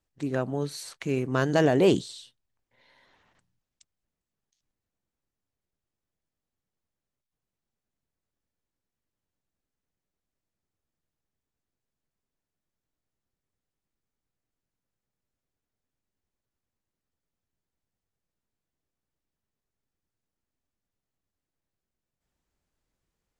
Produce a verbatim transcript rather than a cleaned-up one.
digamos, que manda la ley.